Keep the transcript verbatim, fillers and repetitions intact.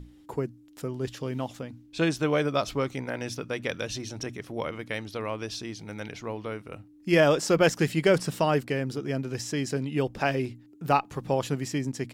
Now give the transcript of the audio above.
quid for literally nothing. So is the way that that's working then is that they get their season ticket for whatever games there are this season and then it's rolled over? Yeah, so basically if you go to five games at the end of this season, you'll pay that proportion of your season ticket